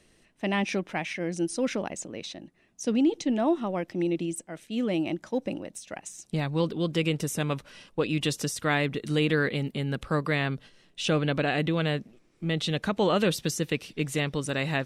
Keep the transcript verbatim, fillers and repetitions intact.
financial pressures, and social isolation. So we need to know how our communities are feeling and coping with stress. Yeah, we'll we'll dig into some of what you just described later in, in the program, Shobhana, but I do want to mention a couple other specific examples that I have